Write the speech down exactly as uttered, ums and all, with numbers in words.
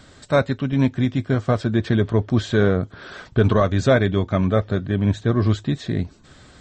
Asta atitudine critică față de cele propuse pentru avizare deocamdată de Ministerul Justiției?